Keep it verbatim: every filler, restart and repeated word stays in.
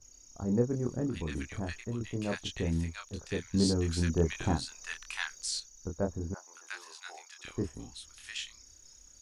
I never knew anybody catch anything up to ten except minnows and dead cats. But that is nothing to do with fishing.